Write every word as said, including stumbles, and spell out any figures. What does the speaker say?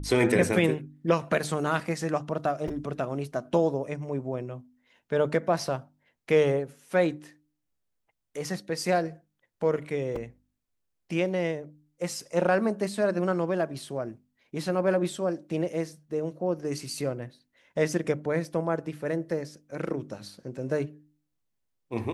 Son En interesantes. fin, los personajes, los prota- el protagonista, todo es muy bueno. Pero ¿qué pasa? Que Fate es especial porque tiene, es, es- realmente eso era de una novela visual. Y esa novela visual tiene, es de un juego de decisiones. Es decir, que puedes tomar diferentes rutas, ¿entendéis? Ujú.